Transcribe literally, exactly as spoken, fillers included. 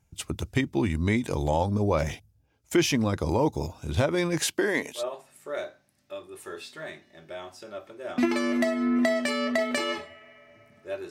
it's with the people you meet along the way. Fishing like a local is having an experience. twelfth fret of the first string and bouncing up and down. That is